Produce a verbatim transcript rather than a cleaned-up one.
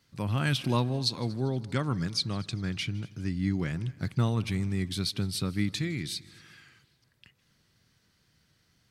The highest levels of world governments, not to mention the U N, acknowledging the existence of E Ts.